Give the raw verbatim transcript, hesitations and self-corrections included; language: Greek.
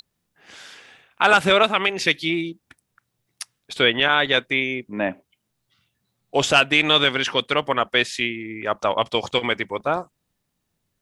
Αλλά θεωρώ θα μείνεις εκεί στο εννιά, γιατί ναι. Ο Σαντίνο δεν βρίσκω τρόπο να πέσει από, τα, από το οκτώ με τίποτα.